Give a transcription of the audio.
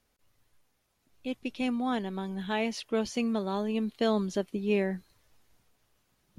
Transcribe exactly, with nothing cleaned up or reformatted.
It became one among the highest grossing Malayalam films of the year.